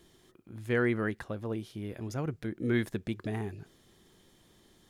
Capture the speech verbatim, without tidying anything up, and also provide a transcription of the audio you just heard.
very, very cleverly here and was able to bo- move the big man